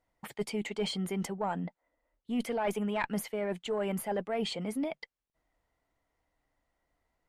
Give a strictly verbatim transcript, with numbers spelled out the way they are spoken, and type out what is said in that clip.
the two traditions into one, utilizing the atmosphere of joy and celebration, isn't it?